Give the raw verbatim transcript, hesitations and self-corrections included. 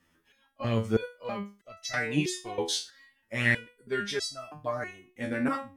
of the of, of Chinese folks, and they're just not buying, and they're not